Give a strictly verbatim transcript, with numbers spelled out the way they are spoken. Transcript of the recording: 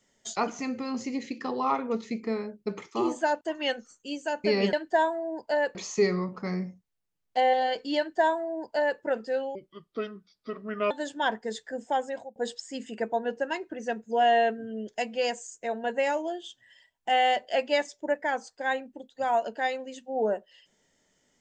há sempre um sítio que fica largo, outro fica apertado. Exatamente, exatamente. É. Então... Uh, Percebo, ok. Uh, e então, uh, pronto, eu tenho determinado das marcas que fazem roupa específica para o meu tamanho, por exemplo, a, a Guess é uma delas. Uh, a Guess, por acaso, cá em Portugal, cá em Lisboa,